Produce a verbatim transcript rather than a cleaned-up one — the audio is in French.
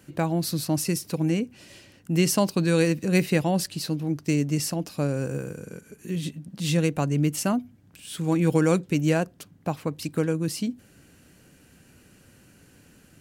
Les parents sont censés se tourner. Des centres de ré- référence qui sont donc des, des centres euh, g- gérés par des médecins, souvent urologues, pédiatres, parfois psychologues aussi.